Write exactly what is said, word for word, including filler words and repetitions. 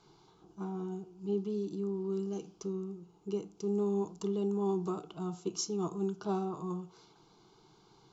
uh, maybe you would like to get to know to learn more about uh, fixing your own car or